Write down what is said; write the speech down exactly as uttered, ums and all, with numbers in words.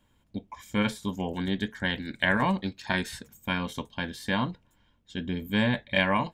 Look, first of all, we need to create an error in case it fails to play the sound. So do var error